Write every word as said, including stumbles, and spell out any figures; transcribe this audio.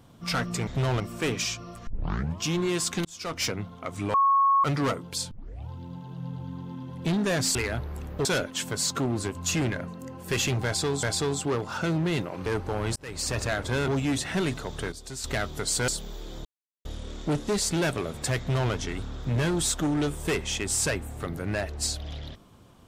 attracting Nolan fish. Ingenious construction of lines and ropes. In their search for schools of tuna, fishing vessels vessels will home in on their buoys. They set out early or use helicopters to scout the surface. With this level of technology, no school of fish is safe from the nets.